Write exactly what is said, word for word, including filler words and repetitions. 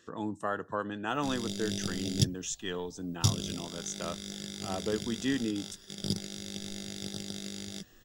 our own fire department, not only with their training and their skills and knowledge and all that stuff, uh, but we do need